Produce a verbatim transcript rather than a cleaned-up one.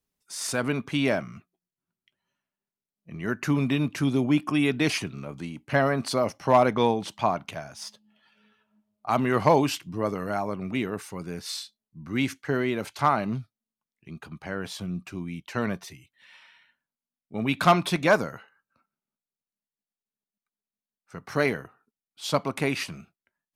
seven p.m., and you're tuned into the weekly edition of the Parents of Prodigals podcast. I'm your host, Brother Alan Weir, for this brief period of time in comparison to eternity, when we come together for prayer, supplication,